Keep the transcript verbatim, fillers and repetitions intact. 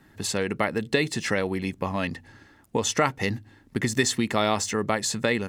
episode about the data trail we leave behind. Well, strap in, because this week I asked her about surveillance.